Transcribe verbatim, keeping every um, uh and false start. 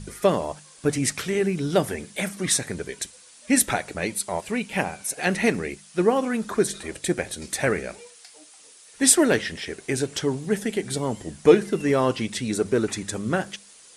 far, but he's clearly loving every second of it. His packmates are three cats and Henry, the rather inquisitive Tibetan Terrier. This relationship is a terrific example both of the R G T's ability to match